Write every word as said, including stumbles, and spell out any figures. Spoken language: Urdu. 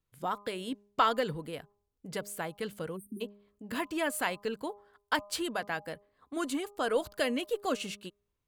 واقعی پاگل ہو گیا جب سائیکل فروش نے گھٹیا سائیکل کو اچھی بتا کر مجھے فروخت کرنے کی کوشش کی۔